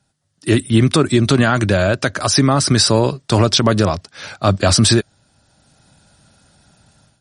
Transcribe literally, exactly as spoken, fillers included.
jim to, jim to nějak jde, tak asi má smysl tohle třeba dělat. A já jsem si